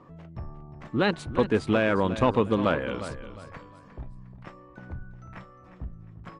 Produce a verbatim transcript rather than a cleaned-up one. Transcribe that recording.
Let's put this layer on top of the layers.